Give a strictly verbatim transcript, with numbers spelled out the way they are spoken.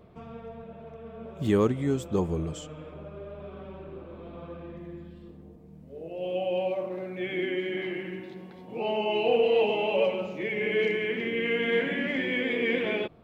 Γεώργιος Δόβολος.